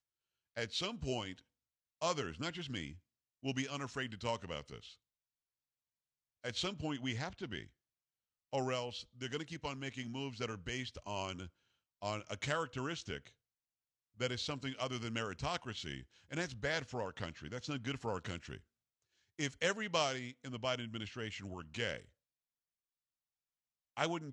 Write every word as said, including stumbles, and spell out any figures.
At some point, others, not just me, will be unafraid to talk about this. At some point, we have to be. Or else they're going to keep on making moves that are based on, on a characteristic that is something other than meritocracy. And that's bad for our country. That's not good for our country. If everybody in the Biden administration were gay, I wouldn't